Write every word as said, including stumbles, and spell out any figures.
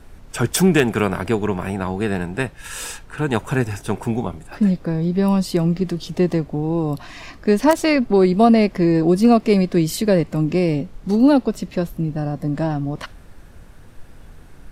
절충된 그런 악역으로 많이 나오게 되는데 그런 역할에 대해서 좀 궁금합니다. 그러니까요. 이병헌 씨 연기도 기대되고 그 사실 뭐 이번에 그 오징어 게임이 또 이슈가 됐던 게 무궁화 꽃이 피었습니다라든가 뭐